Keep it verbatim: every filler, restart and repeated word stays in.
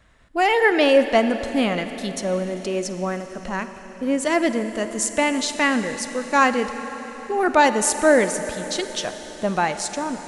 Whatever may have been the plan of Quito in the days of Huayna Capac, it is evident that the Spanish founders were guided more by the spurs of Pichincha than by astronomy.